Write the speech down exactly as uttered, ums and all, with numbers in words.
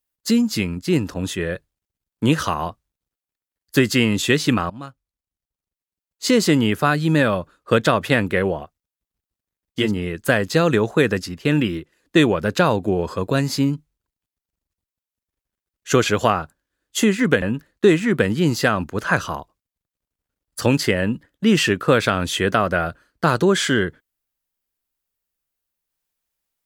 金景进同学，你好，最近学习忙吗？谢谢你发 email 和照片给我。谢谢你在交流会的几天里对我的照顾和关心。说实话，去日本人对日本印象不太好。从前历史课上学到的大多是